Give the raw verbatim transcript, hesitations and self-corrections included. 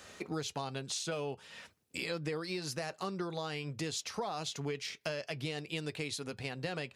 respondents. So you know, there is that underlying distrust, which, uh, again, in the case of the pandemic,